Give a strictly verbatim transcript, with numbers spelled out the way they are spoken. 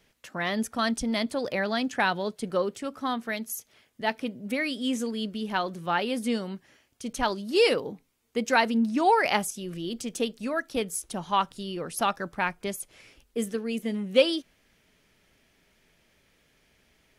transcontinental airline travel to go to a conference that could very easily be held via Zoom to tell you that driving your S U V to take your kids to hockey or soccer practice is the reason they